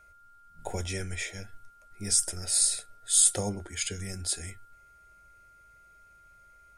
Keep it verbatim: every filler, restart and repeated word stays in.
Kładziemy się. Jest nas sto lub jeszcze więcej.